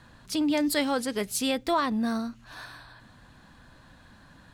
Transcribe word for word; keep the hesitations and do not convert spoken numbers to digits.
今天最后这个阶段呢，